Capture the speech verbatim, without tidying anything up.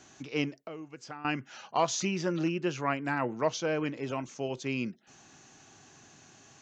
in overtime. Our season leaders right now, Ross Irwin is on fourteen.